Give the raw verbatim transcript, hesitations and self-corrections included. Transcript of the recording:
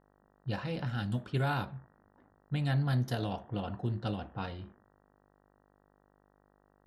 อย่าให้อาหารนกพิราบไม่งั้นมันจะหลอกหลอนคุณตลอดไป